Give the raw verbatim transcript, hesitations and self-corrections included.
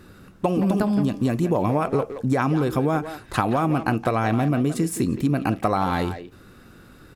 ต้องต้องอย่างอย่างที่บอกว่าย้ำเลยครับว่าถามว่ามันอันตรายไหมมันไม่ใช่สิ่งที่มันอันตราย